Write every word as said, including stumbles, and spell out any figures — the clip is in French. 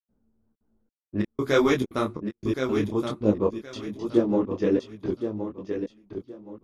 Les cacahuètes de pain, les cacahuètes de breton d'abord, particulièrement le dialecte,